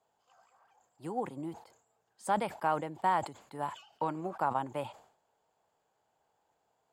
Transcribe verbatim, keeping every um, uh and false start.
Juuri nyt, sadekauden päätyttyä, on mukavan veh.